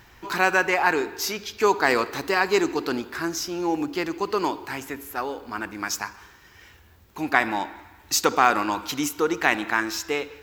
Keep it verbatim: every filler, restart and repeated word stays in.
体である地域教会を立て上げることに関心を向けることの大切さを学びました。今回も使徒パウロのキリスト理解に関して